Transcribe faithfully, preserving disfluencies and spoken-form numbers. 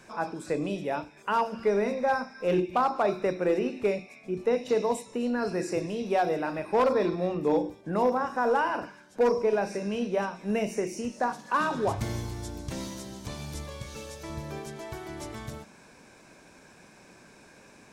a tu semilla, aunque venga el Papa y te predique y te eche dos tinas de semilla de la mejor del mundo, no va a jalar, porque la semilla necesita agua.